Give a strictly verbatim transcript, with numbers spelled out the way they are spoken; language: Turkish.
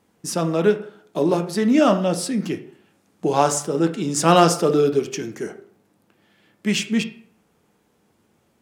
İnsanları Allah bize niye anlatsın ki? Bu hastalık insan hastalığıdır çünkü. Pişmiş